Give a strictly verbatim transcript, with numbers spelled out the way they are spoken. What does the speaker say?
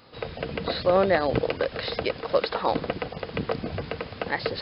Slowing down a little bit because she's getting close to home. That's just